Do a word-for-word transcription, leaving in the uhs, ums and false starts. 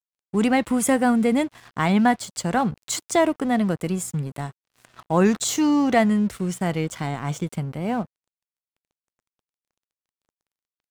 우리말 부사 가운데는 알맞추처럼 추자로 끝나는 것들이 있습니다. 얼추라는 부사를 잘 아실 텐데요.